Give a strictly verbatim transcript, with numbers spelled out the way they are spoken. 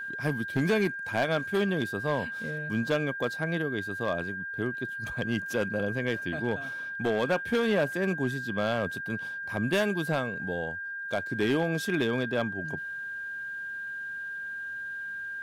굉장히 다양한 표현력이 있어서 예. 문장력과 창의력에 있어서 아직 배울 게 좀 많이 있지 않나라는 생각이 들고 뭐 워낙 표현이야 센 곳이지만 어쨌든 담대한 구상 뭐 그러니까 그 내용 실 내용에 대한 보고